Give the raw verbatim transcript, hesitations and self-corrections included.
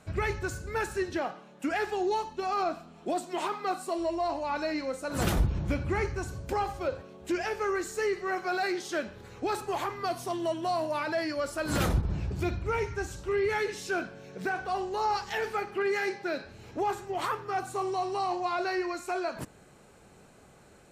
greatest messenger to ever walk the earth was Muhammad sallallahu alayhi wa sallam. The greatest prophet to ever receive revelation was Muhammad sallallahu alayhi wa sallam. The greatest creation that Allah ever created was Muhammad sallallahu alayhi wa sallam.